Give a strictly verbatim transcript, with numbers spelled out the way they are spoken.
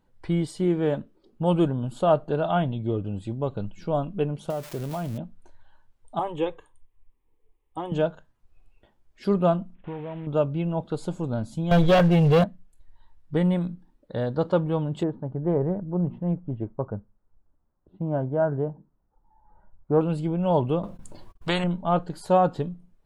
P C ve modülümün saatleri aynı gördüğünüz gibi. Bakın şu an benim saatlerim aynı. Ancak ancak şuradan programda bir nokta sıfırdan sinyal geldiğinde benim e, data bloğumun içerisindeki değeri bunun içine yükleyecek. Bakın sinyal geldi. Gördüğünüz gibi ne oldu? Benim artık saatim